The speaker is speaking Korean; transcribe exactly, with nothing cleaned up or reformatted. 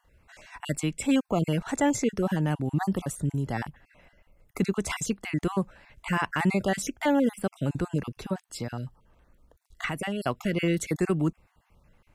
아직 체육관에 화장실도 하나 못 만들었습니다. 그리고 자식들도 다 아내가 식당을 해서 번 돈으로 키웠죠. 가장의 역할을 제대로 못